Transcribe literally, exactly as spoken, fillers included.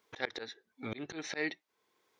halt das Winkelfeld